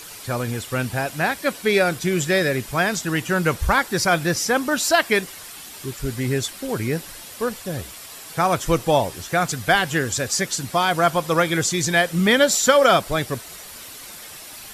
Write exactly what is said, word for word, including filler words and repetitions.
telling his friend Pat McAfee on Tuesday that he plans to return to practice on December second, which would be his fortieth birthday. College football, Wisconsin Badgers at six and five wrap up the regular season at Minnesota, playing for